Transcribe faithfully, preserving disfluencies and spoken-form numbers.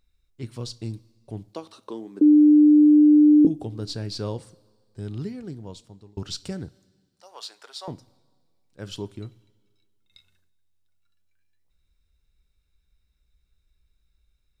Ik was in contact gekomen met ook omdat zij zelf de leerling was van Dolores Cannon. Dat was interessant. Even een slokje hoor.